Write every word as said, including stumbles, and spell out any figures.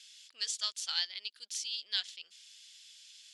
mist outside and he could see nothing.